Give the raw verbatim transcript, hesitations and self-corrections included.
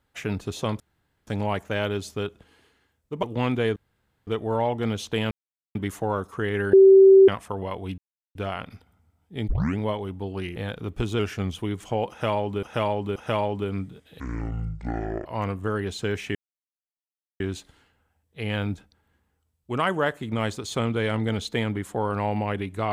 to something like that is that the one day that we're all going to stand before our Creator and for what we've done, including what we believe, and the positions we've held, held, held, held, and, and uh, on various issues. And when I recognize that someday I'm going to stand before an Almighty God,